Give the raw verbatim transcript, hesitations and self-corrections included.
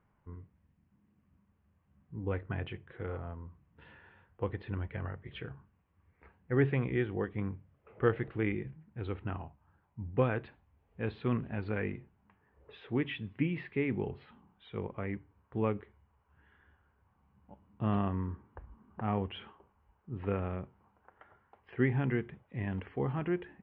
Blackmagic um, Pocket Cinema camera picture. Everything is working perfectly as of now, but as soon as I switch these cables, so I plug um, out the three hundred and four hundred